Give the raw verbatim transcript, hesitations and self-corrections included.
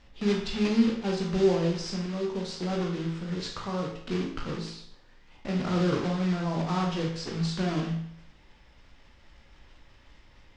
He obtained as a boy some local celebrity for his carved gateposts and other ornamental objects in stone.